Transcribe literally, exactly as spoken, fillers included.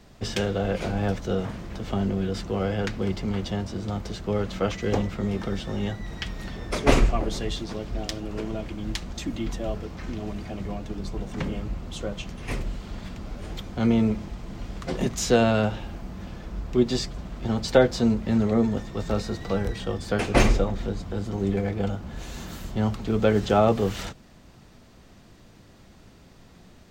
I said I, I have to, to find a way to score. I had way too many chances not to score. It's frustrating for me personally, yeah. So what are the conversations like now in the room, without getting too detailed, but you know, when you're kind of going through this little three-game stretch? I mean, it's, uh, we just, you know, it starts in, in the room with, with us as players, so it starts with myself as, as the leader. I gotta, you know, do a better job of